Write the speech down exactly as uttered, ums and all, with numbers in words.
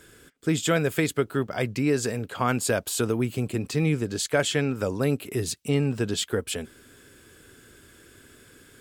Please join the Facebook group Ideas and Concepts so that we can continue the discussion. The link is in the description.